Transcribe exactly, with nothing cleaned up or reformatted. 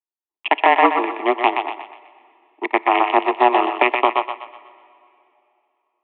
Check our housing for new content. You can find Kansas Home on Facebook.